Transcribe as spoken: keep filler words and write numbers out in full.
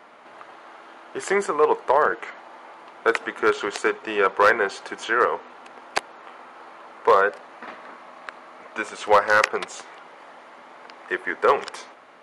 It seems a little dark. That's because we set the uh, brightness to zero. But this is what happens if you don't.